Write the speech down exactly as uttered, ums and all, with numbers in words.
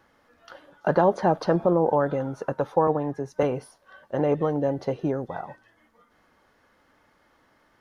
Adults have tympanal organs at the forewings' base, enabling them to hear well.